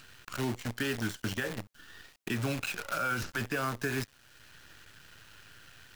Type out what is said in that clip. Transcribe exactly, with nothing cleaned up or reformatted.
préoccupé de ce que je gagne. Et donc, euh, je m'étais intéressé